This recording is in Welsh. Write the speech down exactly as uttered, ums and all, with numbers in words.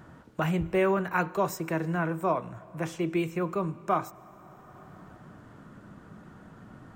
Mae hi'n byw yn agos i Gaernarfon, felly bydd hi o gwmpas